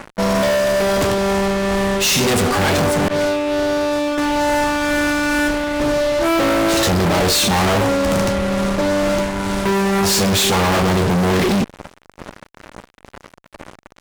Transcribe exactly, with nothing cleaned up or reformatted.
She never cried over me. She told me about a smile, the same smile I wanted to more eat.